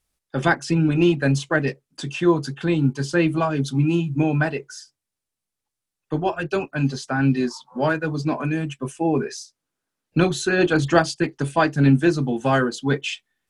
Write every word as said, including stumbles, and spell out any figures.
A vaccine we need, then spread it. To cure, to clean, to save lives, we need more medics. But what I don't understand is why there was not an urge before this. No surge as drastic to fight an invisible virus which,